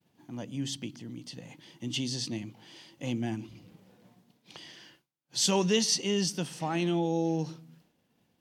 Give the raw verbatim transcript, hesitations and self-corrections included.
and let you speak through me today. In Jesus' name, amen. So this is the final